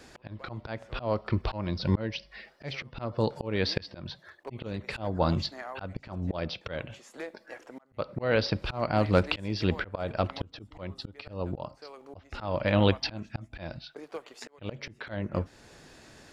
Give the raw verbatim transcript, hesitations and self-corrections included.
and compact power components emerged, extra powerful audio systems, including C A W ones, have become widespread. But whereas a power outlet can easily provide up to two point two kilowatts of power at only ten amperes, electric current of